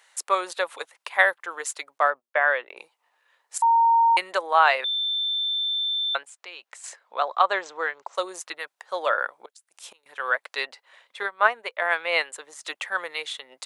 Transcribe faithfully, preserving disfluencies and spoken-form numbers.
disposed of with characteristic barbarity, skinned alive on stakes, while others were enclosed in a pillar which the king had erected to remind the Arameans of his determination to